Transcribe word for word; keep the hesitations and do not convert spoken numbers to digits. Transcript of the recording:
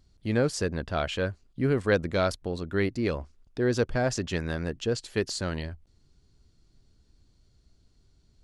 "You know," said Natasha, "you have read the Gospels a great deal. There is a passage in them that just fits Sonia."